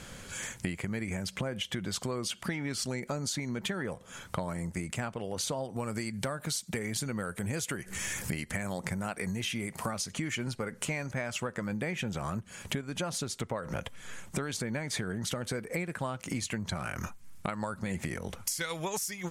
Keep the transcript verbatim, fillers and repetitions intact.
The committee has pledged to disclose previously unseen material, calling the Capitol assault one of the darkest days in American history. The panel cannot initiate prosecutions, but it can pass recommendations on to the Justice Department. Thursday night's hearing starts at eight o'clock Eastern Time. I'm Mark Mayfield. So we'll see